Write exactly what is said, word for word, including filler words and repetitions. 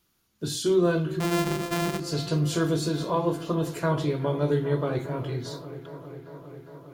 The Siouxland Community System services all of Plymouth County among other nearby counties.